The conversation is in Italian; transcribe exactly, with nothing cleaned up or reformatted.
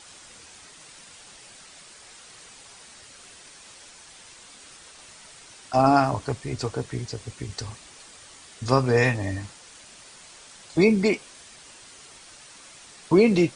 Ah, ho capito, ho capito, ho capito. Va bene. Quindi, quindi